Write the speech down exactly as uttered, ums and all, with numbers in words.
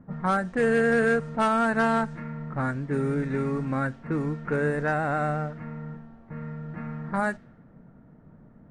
අද පාරා කඳුළු මතු කරා